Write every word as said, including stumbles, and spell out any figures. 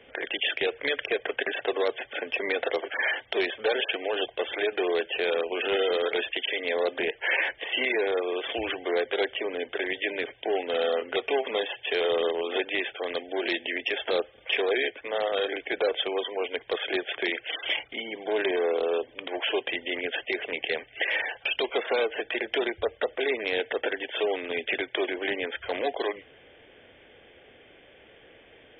критические отметки, это триста двадцать сантиметров, то есть дальше может последовать уже растечение воды. Все службы оперативные приведены в полную готовность, задействовано более девятисот человек на ликвидацию возможных последствий и более двухсот единиц техники. Что касается территорий подтопления, это традиционные территории в Ленинском округе.